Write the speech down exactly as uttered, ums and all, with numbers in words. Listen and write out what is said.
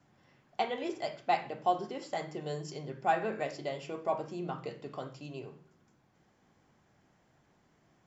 Analysts expect the positive sentiments in the private residential property market to continue.